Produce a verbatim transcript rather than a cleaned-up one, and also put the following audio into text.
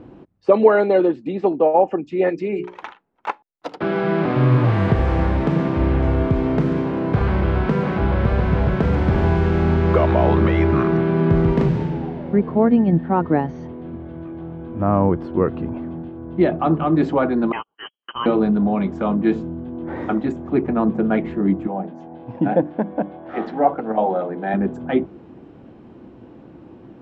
Somewhere in there, there's Diesel Doll from T N T. Gammal Maiden. Recording in progress. Now it's working. Yeah, I'm I'm just waiting the early in the morning, so I'm just I'm just clicking on to make sure he joins. Uh, it's rock and roll early, man. It's eight.